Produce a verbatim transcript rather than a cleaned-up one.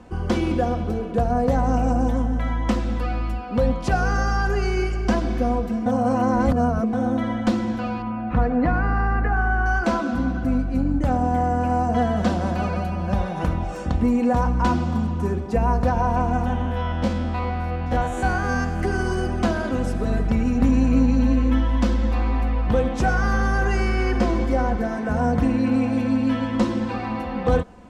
Tidak berdaya mencari engkau di mana-mana, hanya dalam mimpi indah. Bila aku terjaga, rasaku terus berdiri, mencarimu tiada lagi.